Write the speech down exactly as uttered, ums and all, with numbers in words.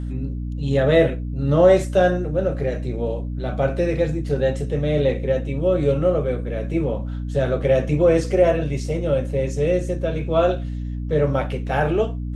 Y a ver, no es tan, bueno, creativo. La parte de que has dicho de H T M L creativo, yo no lo veo creativo. O sea, lo creativo es crear el diseño en C S S tal y cual, pero maquetarlo.